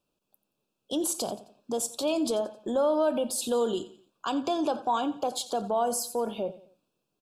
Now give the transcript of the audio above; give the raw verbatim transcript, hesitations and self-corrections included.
Instead, the stranger lowered it slowly until the point touched the boy's forehead.